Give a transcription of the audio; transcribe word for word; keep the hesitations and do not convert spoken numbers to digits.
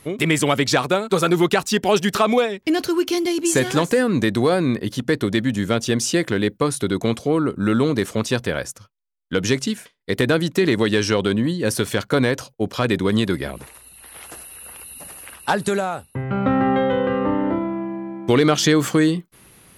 Des maisons avec jardin, dans un nouveau quartier proche du tramway. Et notre week-end à Ibiza. Cette lanterne des douanes équipait au début du vingtième siècle les postes de contrôle le long des frontières terrestres. L'objectif était d'inviter les voyageurs de nuit à se faire connaître auprès des douaniers de garde. Halte là! Pour les marchés aux fruits,